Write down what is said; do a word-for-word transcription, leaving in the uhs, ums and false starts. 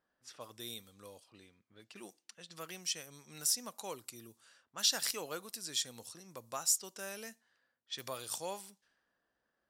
צפרדעים הם לא אוכלים, וכאילו, יש דברים שהם מנסים הכל, כאילו, מה שהכי הורג אותי זה שהם אוכלים בבסטות האלה, שברחוב,